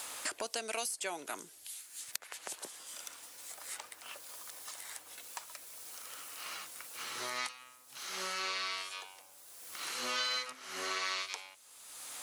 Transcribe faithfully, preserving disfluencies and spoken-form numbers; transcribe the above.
Potem rozciągam.